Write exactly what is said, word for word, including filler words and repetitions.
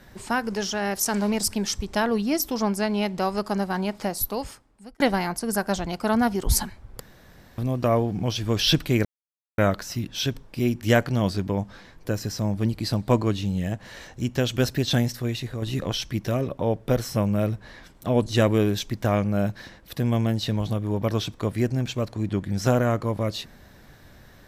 Fakt, że w sandomierskim szpitalu jest urządzenie do wykonywania testów wykrywających zakażenie koronawirusem. No, dał możliwość szybkiej reakcji, szybkiej diagnozy, bo testy są, wyniki są po godzinie i też bezpieczeństwo, jeśli chodzi o szpital, o personel, o oddziały szpitalne. W tym momencie można było bardzo szybko w jednym przypadku i drugim zareagować.